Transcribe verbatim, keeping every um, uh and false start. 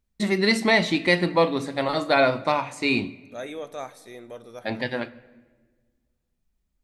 يوسف ادريس ماشي كاتب برضه، بس كان قصدي على طه حسين. ايوه طه حسين برضه ده كان حلو. كاتب.